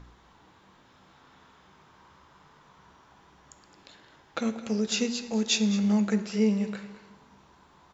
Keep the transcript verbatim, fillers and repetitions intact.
как получить очень много денег